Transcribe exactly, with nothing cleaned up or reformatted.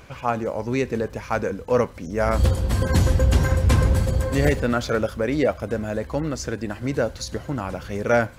حال عضوية الاتحاد الأوروبي. نهاية النشرة الإخبارية قدمها لكم نصر الدين حميدة. تصبحون على خير.